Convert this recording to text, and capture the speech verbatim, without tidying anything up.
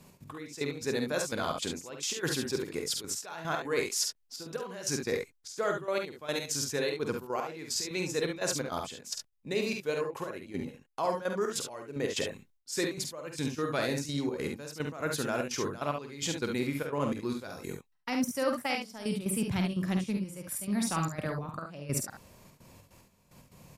Great savings and investment options like share certificates with sky-high rates. So don't hesitate. Start growing your finances today with a variety of savings and investment options. Navy Federal Credit Union. Our members are the mission. Savings products insured by N C U A. Investment products are not insured, not obligations of Navy Federal and may lose value. I'm so excited to tell you JCPenney and country music singer-songwriter Walker Hayes